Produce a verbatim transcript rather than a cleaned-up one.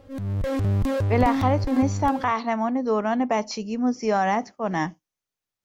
بالاخره تونستم قهرمان دوران بچگیمو زیارت کنم.